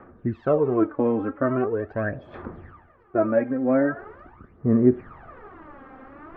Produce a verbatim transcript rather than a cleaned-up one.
These solenoid coils are permanently attached by magnet wire, and if